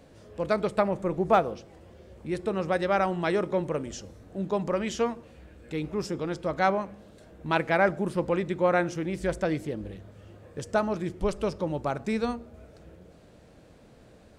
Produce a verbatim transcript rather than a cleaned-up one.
Por tanto, estamos preocupados y esto nos va a llevar a un mayor compromiso. Un compromiso que incluso, y con esto acabo, marcará el curso político ahora en su inicio hasta diciembre. Estamos dispuestos como partido